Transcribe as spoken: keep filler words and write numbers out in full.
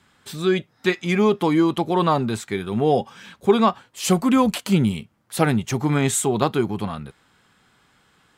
続いているというところなんですけれども、これが食糧危機にさらに直面しそうだということなんです。